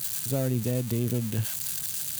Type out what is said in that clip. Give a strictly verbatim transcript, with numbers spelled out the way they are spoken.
He's already dead, David.